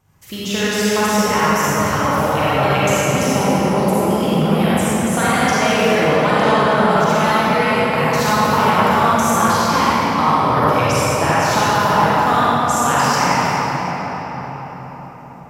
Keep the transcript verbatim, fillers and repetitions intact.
Features, trusted apps, and powerful analytics. Use all the world's leading brands. Sign up today for a one dollar per month trial period at shopify.com slash tech, all lowercase. That's shopify.com slash tech.